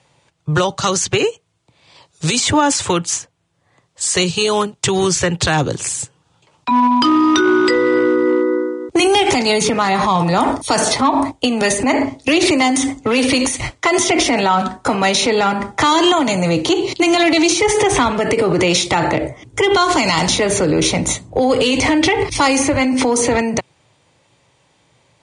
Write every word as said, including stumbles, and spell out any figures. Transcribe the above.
Blockhouse Bay, Vishwas Foods, Sehion Tours and Travels. നിങ്ങൾക്ക് അനുയോജ്യമായ home loan, first home, investment, refinance, refix, construction loan, commercial loan, car loan എന്നിവയ്ക്ക് നിങ്ങളുടെ വിശ്വസ്ത സാമ്പത്തിക ഉപദേഷ്ടാക്കൾ കൃപ ഫൈനാൻഷ്യൽ സൊല്യൂഷൻസ്. ഓ eight hundred five seven four seven